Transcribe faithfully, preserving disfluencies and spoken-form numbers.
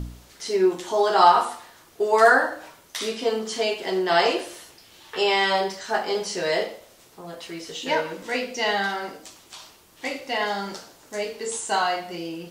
to pull it off, or you can take a knife and cut into it. I'll let Teresa show yep, you. Right down, right down, right beside the